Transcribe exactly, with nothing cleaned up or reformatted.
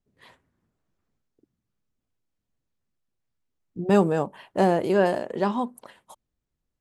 没有没有，呃，一个，然后